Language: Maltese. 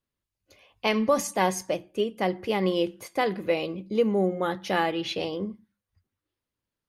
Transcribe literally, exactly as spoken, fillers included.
Hemm bosta aspetti tal-pjanijiet tal-Gvern li mhuma ċari xejn.